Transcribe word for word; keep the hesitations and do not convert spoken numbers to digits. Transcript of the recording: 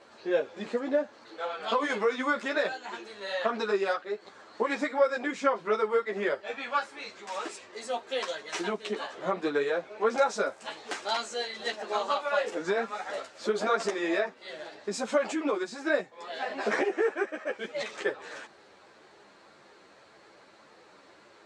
Yeah, you coming there? No, no. How are you, brother? You working there? Alhamdulillah. Alhamdulillah, Yaqi. What do you think about the new shops, brother, working here? Maybe what's me, you want? It's okay, like, it's okay. Alhamdulillah, yeah. Where's Nasser? Nasser, he left about half five. Is it? So it's nice in here, yeah? Yeah. It's a French room, though, this, isn't it? Yeah. Okay.